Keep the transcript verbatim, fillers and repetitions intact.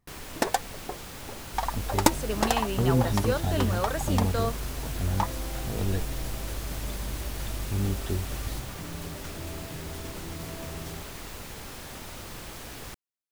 La ceremonia de inauguración del nuevo recinto.